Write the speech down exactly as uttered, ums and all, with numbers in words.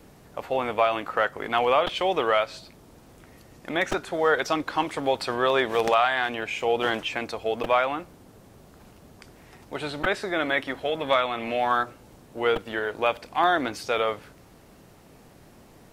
of holding the violin correctly. Now without a shoulder rest, it makes it to where it's uncomfortable to really rely on your shoulder and chin to hold the violin, which is basically going to make you hold the violin more with your left arm instead of